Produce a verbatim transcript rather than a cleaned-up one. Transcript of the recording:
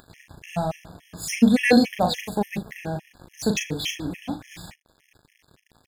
uh, singularly claustrophobic uh, situation.